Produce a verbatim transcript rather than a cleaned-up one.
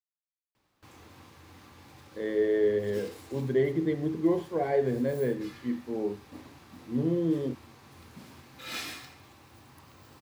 É, o Drake tem muito Ghost Rider, né, velho? Tipo, num...